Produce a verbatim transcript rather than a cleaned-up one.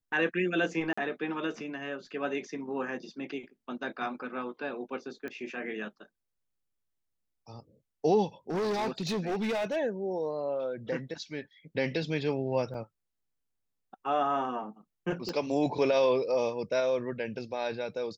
Aeroplane वाला scene है, aeroplane वाला सीन है। उसके बाद एक सीन वो है जिसमें कि एक बंदा काम कर रहा होता है, ऊपर से उसका शीशा गिर जाता है। हाँ। ओ ओ यार, वो तुझे सीन वो भी याद है वो डेंटिस्ट में, डेंटिस्ट में जो हुआ था, हाँ हाँ हाँ। उसका मुंह खोला हो, अ, होता है और वो डेंटिस्ट बाहर जाता है,